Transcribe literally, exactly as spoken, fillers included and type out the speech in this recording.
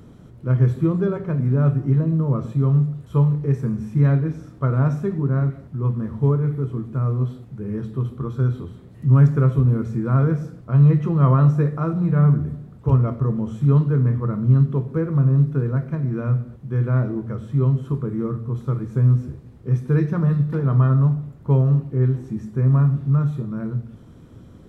La gestión de la calidad y la innovación son esenciales para asegurar los mejores resultados de estos procesos. Nuestras universidades han hecho un avance admirable con la promoción del mejoramiento permanente de la calidad de la educación superior costarricense, estrechamente de la mano con el Sistema Nacional